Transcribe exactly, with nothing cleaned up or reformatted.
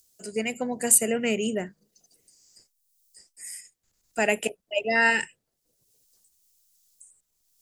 tú tienes como que hacerle una herida para que traiga,